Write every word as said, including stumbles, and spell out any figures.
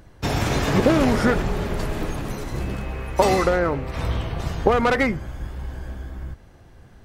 Oh shit! Oh damn! ओए मर गई।